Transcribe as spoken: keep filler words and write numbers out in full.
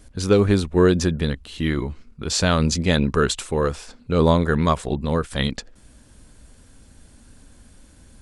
As though his words had been a cue, the sounds again burst forth, no longer muffled nor faint.